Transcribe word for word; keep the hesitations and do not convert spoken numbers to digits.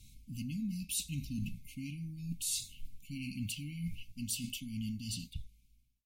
The new maps include crater routes, creating interior and subterranean desert.